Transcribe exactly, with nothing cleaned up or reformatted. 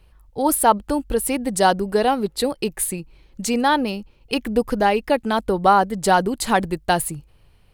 ਉਹ ਸਭ ਤੋਂ ਪ੍ਰਸਿੱਧ ਜਾਦੂਗਰਾਂ ਵਿੱਚੋਂ ਇੱਕ ਸੀ, ਜਿਨ੍ਹਾਂ ਨੇ ਇੱਕ ਦੁਖਦਾਈ ਘਟਨਾ ਤੋਂ ਬਾਅਦ ਜਾਦੂ ਛੱਡ ਦਿੱਤਾ ਸੀ।